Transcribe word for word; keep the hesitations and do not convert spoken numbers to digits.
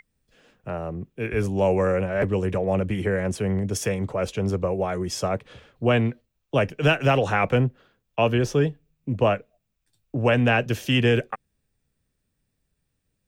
um, is lower, and I really don't want to be here answering the same questions about why we suck. When like that, that'll happen, obviously, but when that defeated